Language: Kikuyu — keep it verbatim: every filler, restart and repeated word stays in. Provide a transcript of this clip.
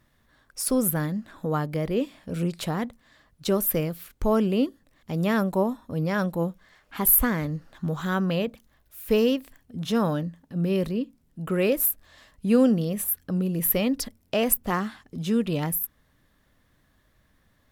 Susan, Wangari, Richard, Joseph, Pauline, Anyango, Onyango, Hassan, Mohammed, Faith, John, Mary, Grace, Eunice, Millicent, Esther, Julius.